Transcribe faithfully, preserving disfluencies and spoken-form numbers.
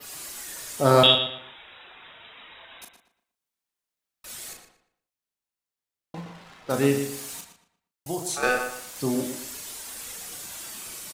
Uh, tady v boce tu